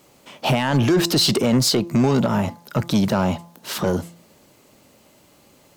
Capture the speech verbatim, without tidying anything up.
Herren løfte sit ansigt mod dig og give dig fred.